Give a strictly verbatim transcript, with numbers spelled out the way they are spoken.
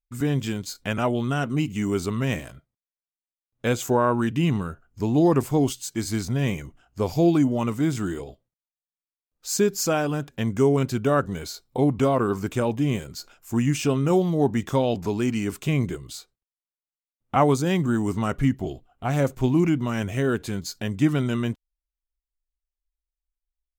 vengeance, and I will not meet you as a man. As for our Redeemer, the Lord of hosts is his name, the Holy One of Israel. Sit silent and go into darkness, O daughter of the Chaldeans, for you shall no more be called the Lady of Kingdoms. I was angry with my people, I have polluted my inheritance and given them in